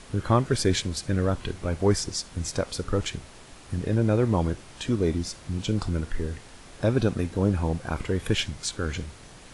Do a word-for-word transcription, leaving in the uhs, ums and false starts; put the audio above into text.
Their conversation was interrupted by voices and steps approaching, and in another moment two ladies and a gentleman appeared, evidently going home after a fishing excursion.